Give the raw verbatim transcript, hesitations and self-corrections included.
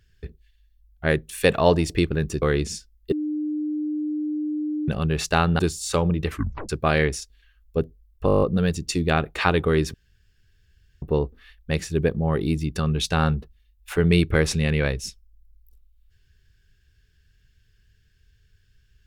I fit all these people into stories. And understand that there's so many different types of buyers, but putting them into two categories makes it a bit more easy to understand, for me personally anyways.